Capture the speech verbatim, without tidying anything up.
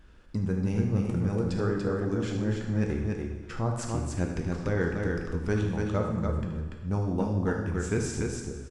In the name of the Military Revolutionary Committee, Trotsky had declared that the provisional government no longer existed.